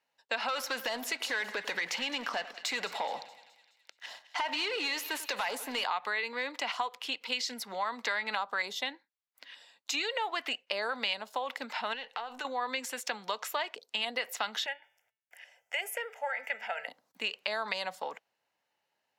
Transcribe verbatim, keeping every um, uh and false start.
The hose was then secured with the retaining clip to the pole. Have you used this device in the operating room to help keep patients warm during an operation? Do you know what the air manifold component of the warming system looks like and its function? This important component, the air manifold,